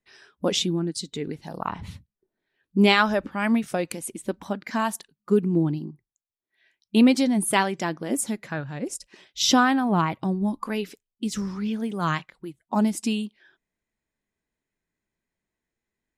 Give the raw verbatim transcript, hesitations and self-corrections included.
what she wanted to do with her life. Now her primary focus is the podcast Good Morning. Imogen and Sally Douglas, her co-host, shine a light on what grief is really like with honesty,